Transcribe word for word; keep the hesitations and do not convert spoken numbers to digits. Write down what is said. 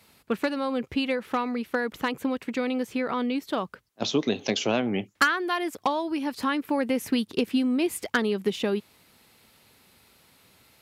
But for the moment, Peter from Refurbed, thanks so much for joining us here on Newstalk. Absolutely. Thanks for having me. And that is all we have time for this week. If you missed any of the show,